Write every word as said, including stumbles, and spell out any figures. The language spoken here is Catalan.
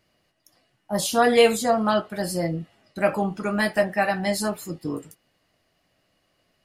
Això alleuja el mal present, però compromet encara més el futur.